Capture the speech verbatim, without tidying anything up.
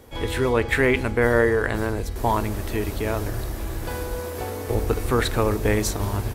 It's really creating a barrier and then it's bonding the two together. We'll put the first coat of base on.